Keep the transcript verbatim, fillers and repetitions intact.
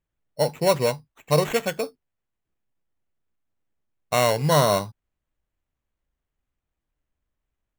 어, 좋아, 좋아. 바로 시작할까? 아, 엄마.